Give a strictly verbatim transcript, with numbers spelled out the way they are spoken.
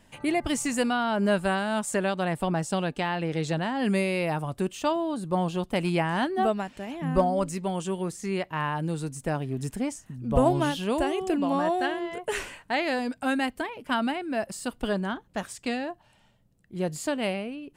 Il est précisément neuf heures, c'est l'heure de l'information locale et régionale, mais avant toute chose, bonjour Taliane. Bon matin. Anne. Bon, on dit bonjour aussi à nos auditeurs et auditrices. Bonjour. Bon matin tout le bon monde. Matin. Hey, un, un matin quand même surprenant parce que il y a du soleil,